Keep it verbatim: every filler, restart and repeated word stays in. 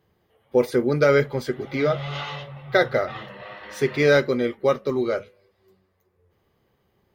Por segunda vez consecutiva, Kaka se queda con el cuarto lugar.